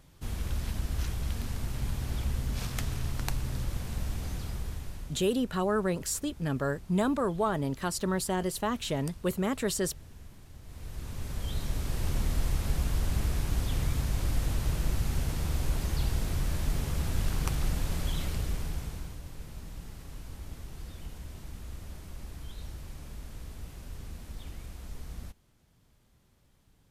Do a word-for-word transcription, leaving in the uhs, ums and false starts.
J D Power ranks Sleep Number number one in customer satisfaction with mattresses.